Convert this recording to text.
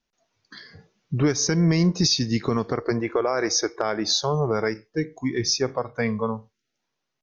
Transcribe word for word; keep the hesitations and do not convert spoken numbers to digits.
Due segmenti si dicono perpendicolari se tali sono le rette cui essi appartengono.